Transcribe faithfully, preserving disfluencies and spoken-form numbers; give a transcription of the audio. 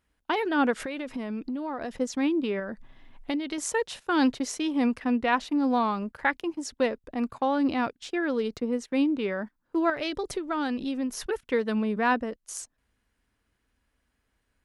I am not afraid of him, nor of his reindeer, and it is such fun to see him come dashing along, cracking his whip and calling out cheerily to his reindeer, who are able to run even swifter than we rabbits.